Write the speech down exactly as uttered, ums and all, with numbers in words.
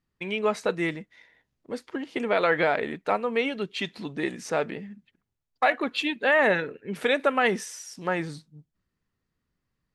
Ninguém gosta dele. Mas por que que ele vai largar? Ele tá no meio do título dele, sabe? Vai com o título. É, enfrenta mais, mais